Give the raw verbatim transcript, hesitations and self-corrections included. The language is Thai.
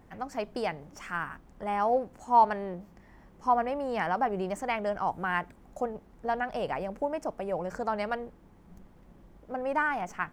ต้องใช้เปลี่ยนฉากแล้วพอมันพอมันไม่มีอ่ะแล้วแบบอยู่ดีนักแสดงเดินออกมาคนแล้วนางเอกอ่ะยังพูดไม่จบประโยคเลยคือตอนนี้มันมันไม่ได้อ่ะฉาก